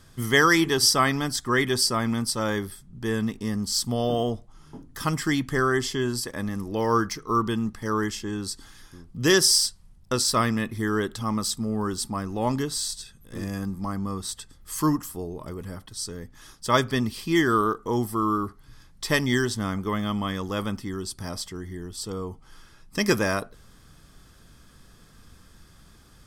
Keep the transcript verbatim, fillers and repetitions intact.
Varied assignments, great assignments. I've been in small country parishes and in large urban parishes. This assignment here at Thomas More is my longest and my most fruitful, I would have to say. So I've been here over ten years now. I'm going on my eleventh year as pastor here. So think of that.